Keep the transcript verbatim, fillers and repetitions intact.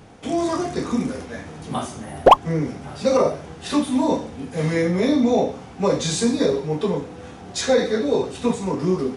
遠ざかってくんだよね。きますね。うん。だから一つの エムエムエー もまあ実践には最も近いけど一つのルール